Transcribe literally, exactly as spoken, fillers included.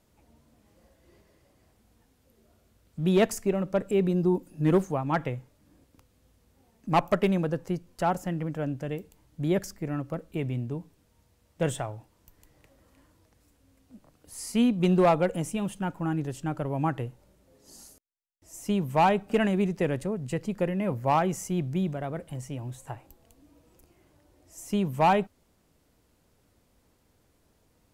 બી x કિરણ પર એ બિંદુ નિરૂપવા માટે માપપટ્ટીની મદદથી ચાર સેન્ટીમીટર અંતરે બી એક્સ કિરણ પર એ બિંદુ દર્શાવો. સી બિંદુ આગળ એંસી અંશના ખૂણાની રચના કરવા માટે સી વાય કિરણ એવી રીતે રચો જેથી કરીને વાય સી બી બરાબર એંસી અંશ થાય. C Y